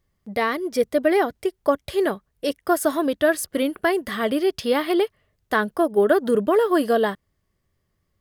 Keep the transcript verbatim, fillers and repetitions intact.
Dan ଯେତେବେଳେ ଅତି କଠିନ ଏକଶହ ମିଟର ସ୍ପ୍ରିଣ୍ଟ ପାଇଁ ଧାଡ଼ିରେ ଠିଆ ହେଲେ, ତାଙ୍କ ଗୋଡ଼ ଦୁର୍ବଳ ହୋଇଗଲା।